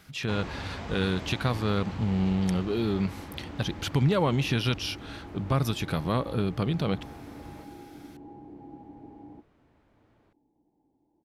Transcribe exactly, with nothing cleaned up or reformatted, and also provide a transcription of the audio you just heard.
ciekawe, znaczy przypomniała mi się rzecz bardzo ciekawa. Pamiętam, jak